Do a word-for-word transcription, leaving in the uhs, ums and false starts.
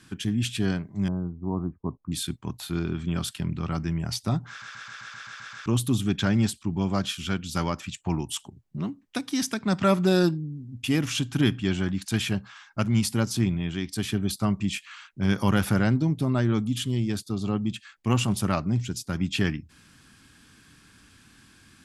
rzeczywiście złożyć podpisy pod wnioskiem do Rady Miasta. Po prostu zwyczajnie spróbować rzecz załatwić po ludzku. No, taki jest tak naprawdę pierwszy tryb, jeżeli chce się administracyjny, jeżeli chce się wystąpić o referendum, to najlogiczniej jest to zrobić prosząc radnych, przedstawicieli